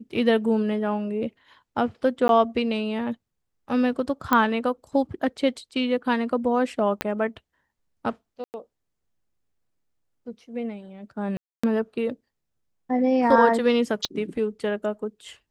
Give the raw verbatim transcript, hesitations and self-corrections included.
इधर घूमने जाऊंगी। अब तो जॉब भी नहीं है। और मेरे को तो खाने का खूब अच्छी अच्छी चीजें खाने का बहुत शौक है, बट अब तो कुछ भी नहीं है खाने, मतलब कि अरे सोच यार, भी नहीं सकती फ्यूचर का कुछ।